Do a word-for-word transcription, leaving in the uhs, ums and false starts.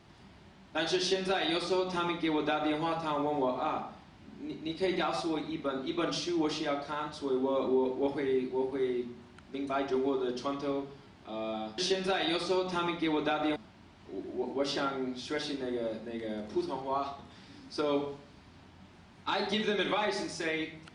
但是现在有时候他们给我打电话，他问我啊，你你可以告诉我一本一本书我需要看，所以我我我会我会明白中国的传统。呃，现在有时候他们给我打电话，我我我想学习那个那个普通话 ，so I give them advice and say.